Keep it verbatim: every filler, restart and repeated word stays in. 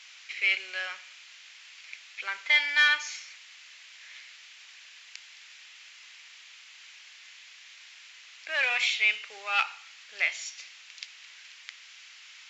في البلانتيناس però shrimp huwa lest.